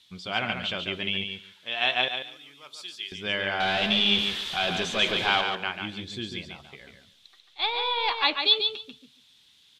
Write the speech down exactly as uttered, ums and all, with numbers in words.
So I don't know, Michelle, do you have any, I, I, I, you love Susie. Is there uh, any uh, dislike of how we're not using Susie enough here? Eh, I think